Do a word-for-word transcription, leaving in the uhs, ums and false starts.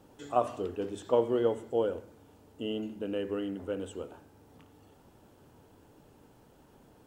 after the discovery of oil in the neighboring Venezuela.